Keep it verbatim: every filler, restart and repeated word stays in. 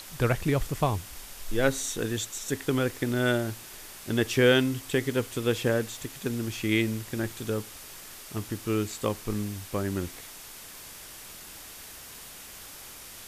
directly off the farm? Yes, I just stick the milk in a in a churn, take it up to the shed, stick it in the machine, connect it up, and people stop and buy milk.